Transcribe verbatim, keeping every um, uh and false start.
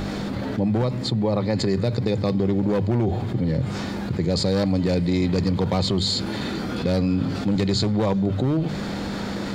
membuat sebuah rangkaian cerita ketika tahun dua ribu dua puluh, ya, ketika saya menjadi Danjen Kopassus, dan menjadi sebuah buku